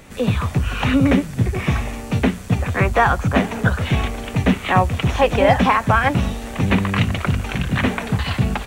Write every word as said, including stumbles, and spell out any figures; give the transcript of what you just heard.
Ew. Alright, that looks good. Okay. Now take the cap on.